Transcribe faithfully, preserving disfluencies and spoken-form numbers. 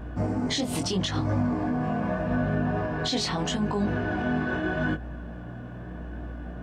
是紫禁城，是长春宫。